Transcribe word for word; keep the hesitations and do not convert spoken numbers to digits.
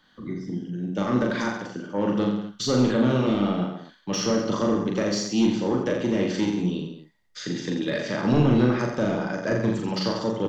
أنت عندك حق في الحوار ده، خصوصا إن كمان أنا مشروع التخرج بتاعي ستيل، فقلت أكيد هيفيدني في في ال- في عموما إن أنا حتى أتقدم في المشروع خطوة